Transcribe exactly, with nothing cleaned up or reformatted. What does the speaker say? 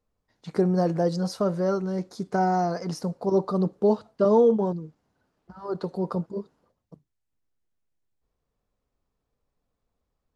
de criminalidade nas favelas, né? Que tá. Eles estão colocando portão, mano. Não, eu tô colocando portão.